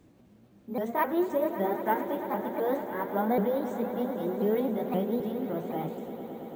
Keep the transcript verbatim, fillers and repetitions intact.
The study says that plastic particles are probably slipping in during the packaging process.